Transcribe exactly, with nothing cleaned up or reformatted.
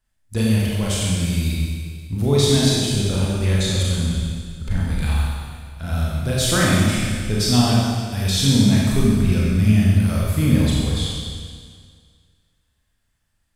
Then you have to question the voice message that the, the ex-husband apparently got. Uh, that's strange. That's not, I assume that couldn't be a man, a female's voice.